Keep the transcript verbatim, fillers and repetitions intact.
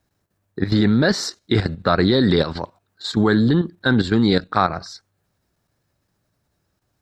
D yemma-s ihedder yal iḍ, s wallen amzun yeqqar-as.